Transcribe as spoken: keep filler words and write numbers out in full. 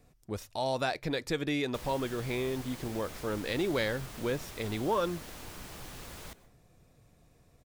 With all that connectivity in the palm of your hand, you can work from anywhere with anyone.